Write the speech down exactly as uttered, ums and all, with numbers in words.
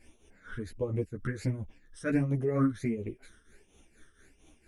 responded the prisoner, suddenly growing serious.